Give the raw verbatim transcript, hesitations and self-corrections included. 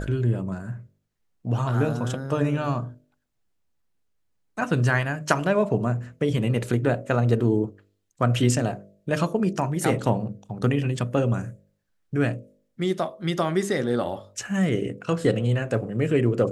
ขึ้นเรือมาว้าวอ่เรื่องของชอปเปอร์านี่ก็น่าสนใจนะจำได้ว่าผมอะไปเห็นใน Netflix ด้วยกำลังจะดูวันพีซนี่แหละแล้วเขาก็มีตอนพิครับเศษของของโทนี่โทนี่ชอปเปอร์มาด้วยมีตอนมีตอนพิเศษเลยเหรอ ใช่เขาเขียนอย่างนี้นะแต่ผมยังไม่เคยดูแต่